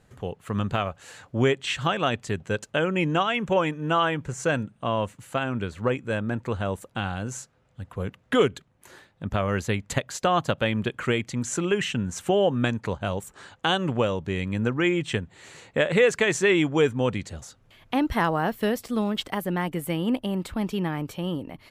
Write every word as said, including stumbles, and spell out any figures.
report from Empower, which highlighted that only nine point nine percent of founders rate their mental health as, I quote, good. Empower is a tech startup aimed at creating solutions for mental health and well-being in the region. Uh, here's K C with more details. Empower first launched as a magazine in twenty nineteen.